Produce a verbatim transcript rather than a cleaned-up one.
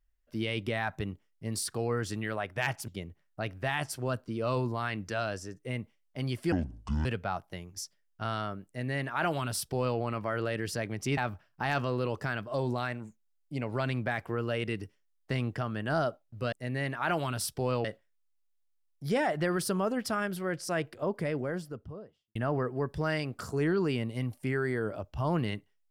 the A gap and in scores, and you're like, that's again, like that's what the O line does, it, and and you feel good about things. Um, and then I don't want to spoil one of our later segments either. I have, I have a little kind of O line, you know, running back related thing coming up, but and then I don't want to spoil it. Yeah, there were some other times where it's like, okay, where's the push? You know, we're we're playing clearly an inferior opponent,